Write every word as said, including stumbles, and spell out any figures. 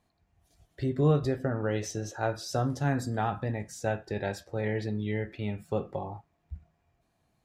People of different races have sometimes not been accepted as players in European football.